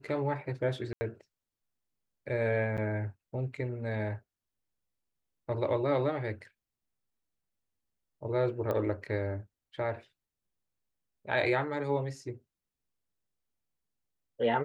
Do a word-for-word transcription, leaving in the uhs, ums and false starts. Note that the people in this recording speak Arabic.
كم واحد في عشق سد؟ آه ممكن آه والله والله والله ما فاكر. والله اصبر هقول لك آه مش عارف. يا يا عم هل هو ميسي؟